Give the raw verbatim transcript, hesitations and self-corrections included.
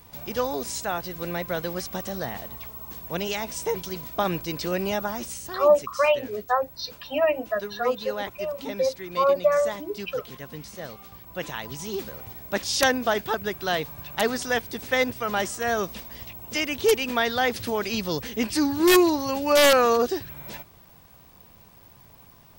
It all started when my brother was but a lad, when he accidentally bumped into a nearby science oh, experiment. The radioactive chemistry made an exact duplicate of himself, but I was evil, but shunned by public life. I was left to fend for myself, dedicating my life toward evil and to rule the world.